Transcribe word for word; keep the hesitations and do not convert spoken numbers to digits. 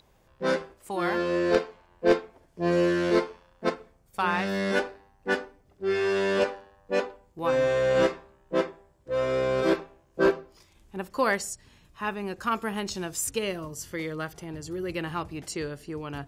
four, five, one. And of course, having a comprehension of scales for your left hand is really going to help you too if you want to